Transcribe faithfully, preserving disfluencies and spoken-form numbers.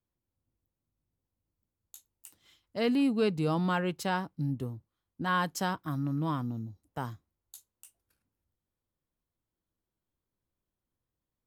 Eluigwe dị ọmarịcha ndo na-acha anụnụ anụnụ taa.